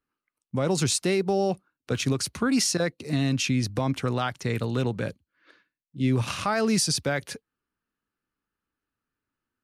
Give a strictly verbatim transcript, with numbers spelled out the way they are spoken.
Vitals are stable, but she looks pretty sick and she's bumped her lactate a little bit. You highly suspect